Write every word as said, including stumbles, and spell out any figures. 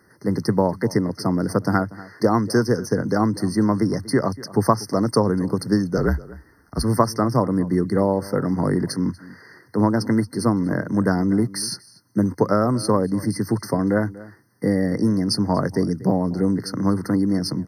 länka tillbaka till något samhälle. För att det här, det antyds hela tiden. Det antyds ju, man vet ju att på fastlandet så har de ju gått vidare. Alltså på fastlandet har de ju biografer, de har ju liksom, de har ganska mycket sån modern lyx. Men på ön så har det finns ju fortfarande eh, ingen som har ett eget badrum liksom. De har ju fortfarande gemensam